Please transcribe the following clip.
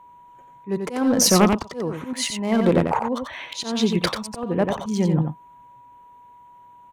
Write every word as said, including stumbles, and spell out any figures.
Le terme se rapportait aux fonctionnaires de la cour chargés du transport de l'approvisionnement.